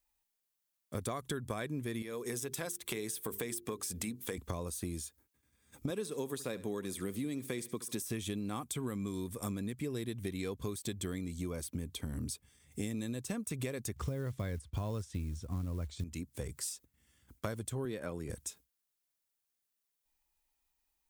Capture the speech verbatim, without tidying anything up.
A doctored Biden video is a test case for Facebook's deepfake policies. Meta's oversight board is reviewing Facebook's decision not to remove a manipulated video posted during the U S midterms in an attempt to get it to clarify its policies on election deepfakes. By Victoria Elliott.